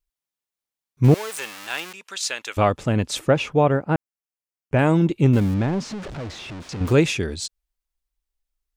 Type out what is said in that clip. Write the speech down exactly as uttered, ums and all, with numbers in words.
More than ninety percent of our planet's freshwater ice is bound in the massive ice sheets and glaciers.